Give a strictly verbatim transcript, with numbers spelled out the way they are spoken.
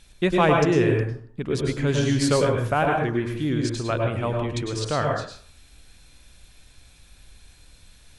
If I did, it was because you so emphatically refused to let me help you to a start.